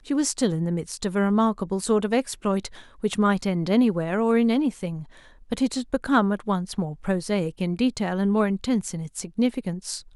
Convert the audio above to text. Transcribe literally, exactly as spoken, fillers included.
She was still in the midst of a remarkable sort of exploit, which might end anywhere or in anything, but it had become at once more prosaic in detail and more intense in its significance.